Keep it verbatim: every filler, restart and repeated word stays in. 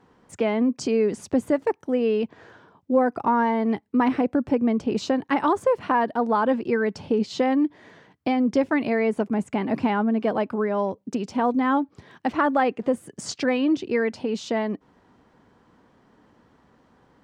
skin to specifically work on my hyperpigmentation. I also have had a lot of irritation in different areas of my skin. Okay, I'm going to get like real detailed now. I've had like this strange irritation